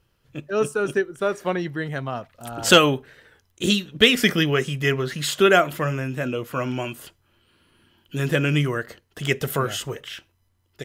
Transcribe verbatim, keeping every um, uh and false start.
It was so stupid. So that's funny you bring him up. Uh, so he basically what he did was he stood out in front of Nintendo for a month, Nintendo New York, to get the first yeah. Switch.